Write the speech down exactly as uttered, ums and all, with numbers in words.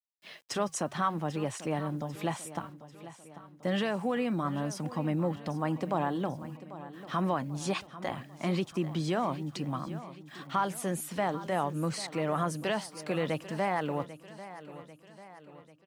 trots att han var resligare än de flesta. Den rödhårige mannen som kom emot dem var inte bara lång. Han var en jätte, en riktig björn till man. Halsen svällde av muskler och hans bröst skulle räckt väl åt.